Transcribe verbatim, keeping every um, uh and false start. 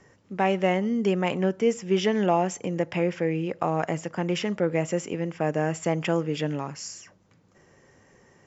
By then, they might notice vision loss in the periphery or, as the condition progresses even further, central vision loss.